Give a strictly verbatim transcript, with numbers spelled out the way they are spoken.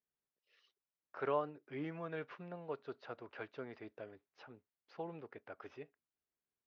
그런 의문을 품는 것조차도 결정이 돼 있다면 참 소름 돋겠다. 그지?